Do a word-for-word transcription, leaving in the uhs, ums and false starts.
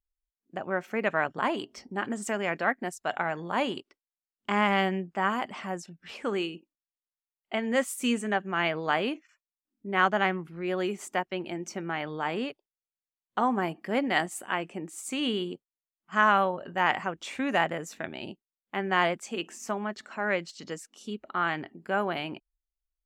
that we're afraid of our light, not necessarily our darkness, but our light. And that has really, in this season of my life, now that I'm really stepping into my light, oh my goodness, I can see how that, how true that is for me. And that it takes so much courage to just keep on going.